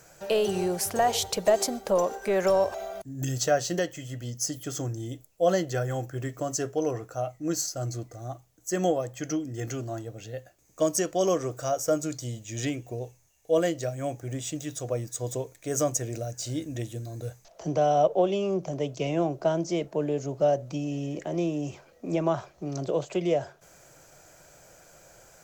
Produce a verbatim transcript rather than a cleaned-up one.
A U slash Tibetan Talk Guru. Necha Shinda Jujibi Tsikusoni, Online Jayon Beauty Concept Polo Roka, Mus Sanzuta, Zemoa Judu Nienju Nang Yabre. Concept Polo Roka Sanzuti Jurinko, Online Jayon Beauty Shinji Sobai Sozo, Gezan Serilachi, Regionande. Tanda Olin Tanda Gayon Kanze Polo Roka di Ani Yama Australia.